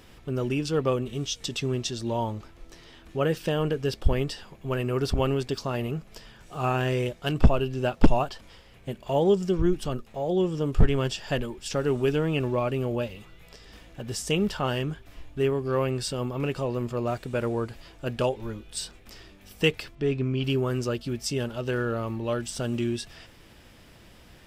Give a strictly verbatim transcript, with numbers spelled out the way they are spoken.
when the leaves are about an inch to two inches long. What I found at this point, when I noticed one was declining, I unpotted that pot, and all of the roots on all of them pretty much had started withering and rotting away. At the same time, they were growing some, I'm going to call them, for lack of a better word, adult roots. Thick, big, meaty ones like you would see on other um, large sundews.